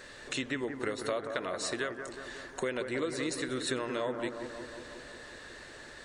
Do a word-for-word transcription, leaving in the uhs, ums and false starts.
kidljivog preostatka nasilja koje nadilazi institucionalne oblike